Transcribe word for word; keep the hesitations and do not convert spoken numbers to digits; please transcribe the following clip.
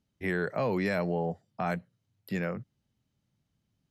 hear, oh, yeah, well, I, you know,